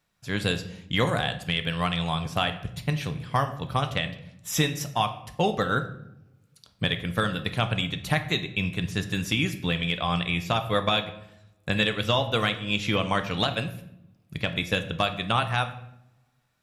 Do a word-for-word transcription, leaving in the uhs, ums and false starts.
says your ads may have been running alongside potentially harmful content since October. Meta confirmed that the company detected inconsistencies, blaming it on a software bug, and that it resolved the ranking issue on March eleventh. The company says the bug did not have